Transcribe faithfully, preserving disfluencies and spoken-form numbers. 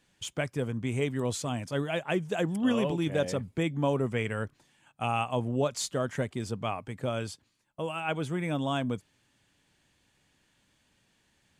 perspective and behavioral science. I, I, I really okay. believe that's a big motivator uh, of what Star Trek is about, because I was reading online with